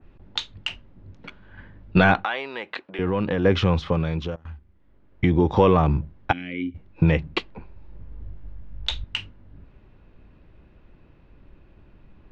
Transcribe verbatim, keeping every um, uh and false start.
Na I N E C dey run elections for Naija. You go call am I N E C.